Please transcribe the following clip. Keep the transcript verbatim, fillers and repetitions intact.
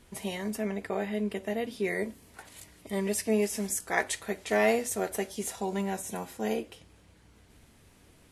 hand, so I'm going to go ahead and get that adhered. And I'm just going to use some Scotch Quick Dry so it's like he's holding a snowflake.